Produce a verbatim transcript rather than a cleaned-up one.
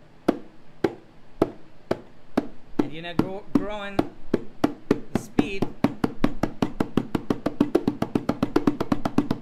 And you're not grow growing the speed.